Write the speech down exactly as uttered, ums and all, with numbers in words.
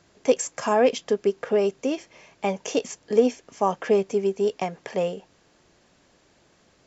takes courage to be creative and kids live for creativity and play